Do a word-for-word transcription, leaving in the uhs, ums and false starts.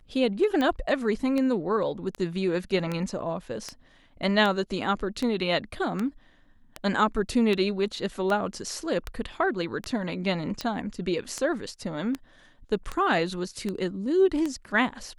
He had given up everything in the world with the view of getting into office, and now that the opportunity had come, an opportunity which, if allowed to slip, could hardly return again in time to be of service to him, the prize was to elude his grasp